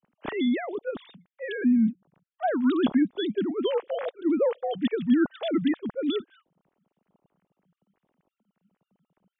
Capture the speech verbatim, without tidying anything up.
Hey, yeah, with this. And I really do think that it was our fault. It was our fault because we were trying to be independent.